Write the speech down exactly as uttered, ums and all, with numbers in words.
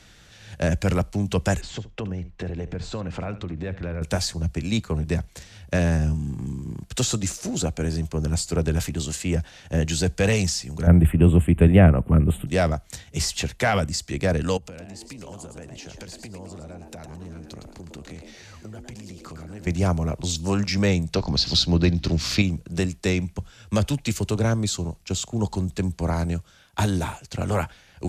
eh, per l'appunto per sottomettere le persone. Fra l'altro l'idea che la realtà sia una pellicola, un'idea eh, piuttosto diffusa per esempio nella storia della filosofia. eh, Giuseppe Renzi, un grande filosofo italiano, quando studiava e cercava di spiegare l'opera di Spinoza, beh, diceva per Spinoza la realtà non è altro appunto che una pellicola. Noi vediamo lo svolgimento come se fossimo dentro un film del tempo, ma tutti i fotogrammi sono ciascuno contemporaneo all'altro. Allora